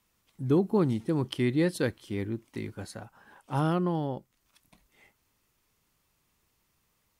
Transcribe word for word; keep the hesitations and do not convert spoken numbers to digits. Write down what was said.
どこにいても消えるやつは消えるっていうかさ、あの、